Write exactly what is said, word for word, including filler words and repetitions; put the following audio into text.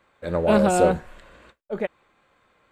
in a while. Uh-huh. So okay.